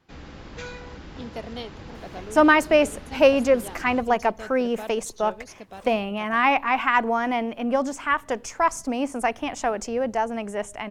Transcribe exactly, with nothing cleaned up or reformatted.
So MySpace page is kind of like a pre-Facebook thing, and I, I had one, and, and you'll just have to trust me, since I can't show it to you, it doesn't exist anymore.